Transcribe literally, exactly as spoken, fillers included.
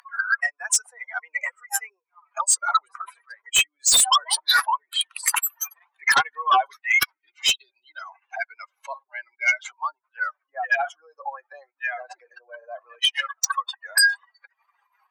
And that's the thing. I mean, everything else about her was perfect. I mean, she was smart, she was funny, she was the kind of girl I would date if she didn't, you know, happen to fuck random guys for money. Yeah, yeah, yeah. That's really the only thing yeah. that's getting in the way of that relationship. Fuck you guys.